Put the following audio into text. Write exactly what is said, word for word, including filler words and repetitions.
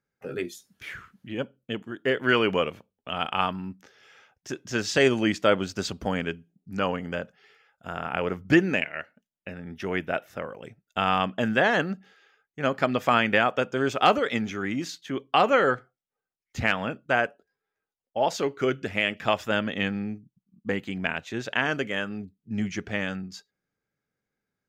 at least. Yep, it it really would have. Uh, um, to to say the least, I was disappointed knowing that uh, I would have been there and enjoyed that thoroughly. Um, and then, you know, come to find out that there's other injuries to other talent that also could handcuff them in making matches. And again, New Japan's